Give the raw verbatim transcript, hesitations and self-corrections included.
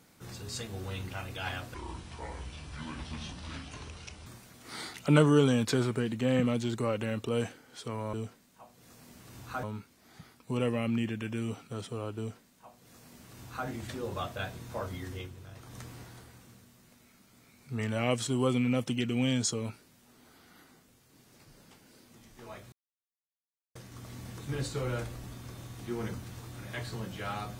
It's a single wing kind of guy out there. I never really anticipate the game. I just go out there and play. So, uh, um, whatever I'm needed to do, that's what I do. How do you feel about that part of your game tonight? I mean, it obviously wasn't enough to get the win, so. Do you feel like Minnesota doing an excellent job